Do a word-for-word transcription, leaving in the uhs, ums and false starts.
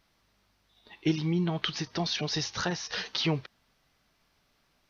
éliminant toutes ces tensions, ces stress qui ont